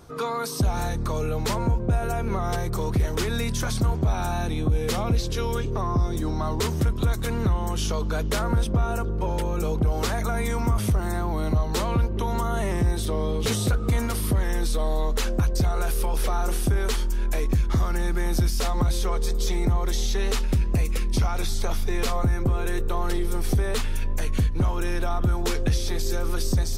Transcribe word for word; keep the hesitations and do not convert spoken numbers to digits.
Going psycho, lil' mama bad like Michael. Can't really trust nobody with all this jewelry on you. My roof look like a no-show, got diamonds by the bolo. Don't act like you my friend when I'm rolling through my hands. Oh, you stuck in the friend zone. I tell like four, five to fifth. Ayy, hundred bins inside my shorts, Chino the shit. Ayy, try to stuff it all in, but it don't even fit. Ayy, know that I've been with the shits ever since